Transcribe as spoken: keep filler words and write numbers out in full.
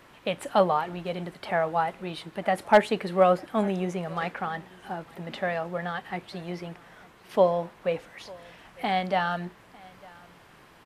it's a lot. We get into the terawatt region, but that's partially because we're only using a micron of the material. We're not actually using full wafers. And um,